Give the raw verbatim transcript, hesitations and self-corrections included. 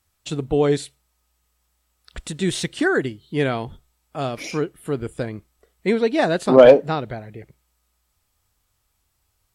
of the boys to do security, you know, uh, for for the thing. And he was like, yeah, that's not, right. not a bad idea.